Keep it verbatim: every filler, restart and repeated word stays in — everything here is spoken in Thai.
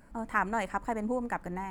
เออถามหน่อยครับใครเป็นผู้กำกับกันแน่